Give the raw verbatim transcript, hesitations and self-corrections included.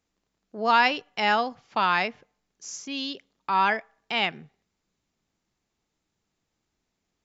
Y L five C R M.